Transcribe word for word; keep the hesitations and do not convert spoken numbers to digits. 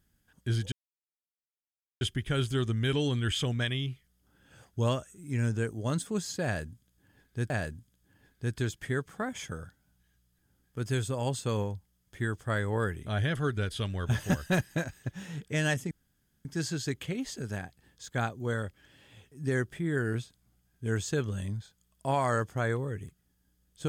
Is it just because they're the middle and there's so many? Well, you know, that once was said that that there's peer pressure, but there's also peer priority. I have heard that somewhere before. And I think this is a case of that, Scott, where their peers, their siblings, are a priority.